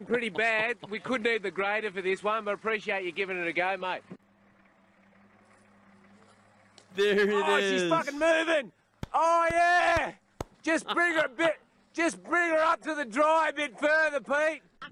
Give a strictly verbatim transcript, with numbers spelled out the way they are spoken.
Pretty bad. We could need the grader for this one, but appreciate you giving it a go, mate. There it oh, is. Oh, she's fucking moving. Oh, yeah. Just bring her a bit. Just bring her up to the dry a bit further, Pete.